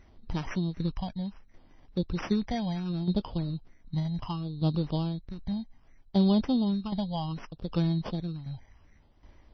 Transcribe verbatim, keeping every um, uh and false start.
passing over the partners. They pursued their way along the quay, men called Le Devoir Pépin, and went along by the walls of the Grand Châtelet.